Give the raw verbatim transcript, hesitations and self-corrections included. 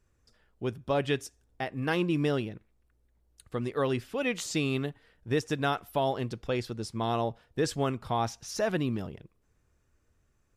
with budgets at ninety million dollars. From the early footage seen, this did not fall into place with this model. This one cost seventy million dollars.